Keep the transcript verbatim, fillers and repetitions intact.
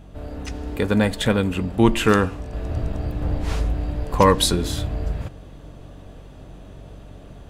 Get the next challenge, butcher corpses.